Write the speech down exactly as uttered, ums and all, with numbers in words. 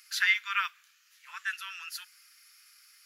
شيء قرب يودن زوم منسوب